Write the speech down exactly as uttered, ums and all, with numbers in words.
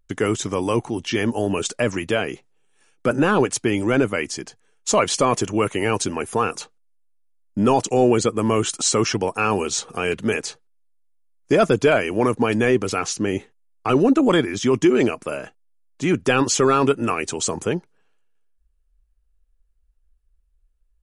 to go to the local gym almost every day, but now it's being renovated, so I've started working out in my flat. Not always at the most sociable hours, I admit. The other day, one of my neighbours asked me, "I wonder what it is you're doing up there. Do you dance around at night or something?"